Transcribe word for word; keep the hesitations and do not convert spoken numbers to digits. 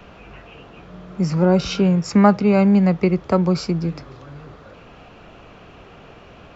извращенец смотри амина перед тобой сидит